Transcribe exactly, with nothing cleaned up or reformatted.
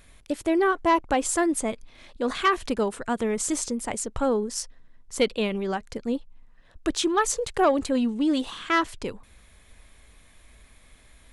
"If they're not back by sunset, you'll have to go for other assistance, I suppose," said Anne reluctantly. "But you mustn't go until you really have to."